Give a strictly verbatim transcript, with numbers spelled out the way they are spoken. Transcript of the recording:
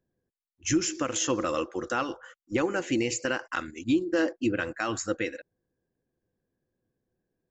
Just per sobre del portal hi ha una finestra amb llinda i brancals de pedra.